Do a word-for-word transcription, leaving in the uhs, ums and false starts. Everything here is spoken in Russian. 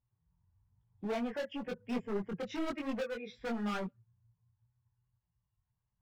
Я не хочу подписываться. Почему ты не говоришь со мной?